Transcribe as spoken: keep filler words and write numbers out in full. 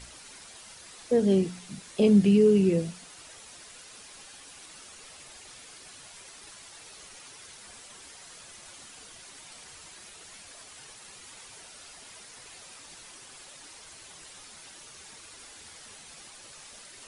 really imbue you.